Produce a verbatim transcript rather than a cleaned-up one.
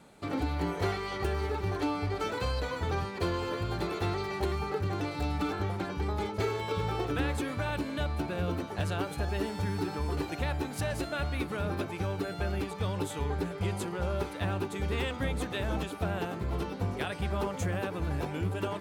Bags are riding up the bell as I'm stepping through the door. The captain says it might be rough, but the old red belly's gonna soar. Gets her up to altitude and brings her down just fine. Gotta keep on traveling, moving on.